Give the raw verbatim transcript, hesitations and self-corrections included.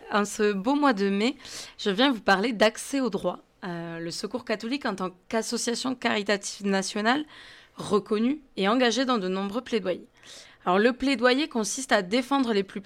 En ce beau mois de mai, je viens vous parler d'accès au droit. Euh, le Secours catholique, en tant qu'association caritative nationale, reconnue et engagée dans de nombreux plaidoyers. Alors, le plaidoyer consiste à défendre les plus